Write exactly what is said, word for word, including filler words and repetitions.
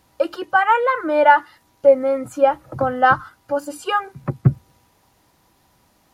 Equipara la mera tenencia con la posesión.